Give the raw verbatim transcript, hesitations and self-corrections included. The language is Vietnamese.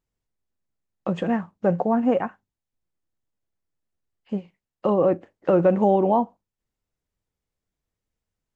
Ở chỗ nào? Gần cô quan hệ á? Thì ở, ở ở gần hồ đúng không?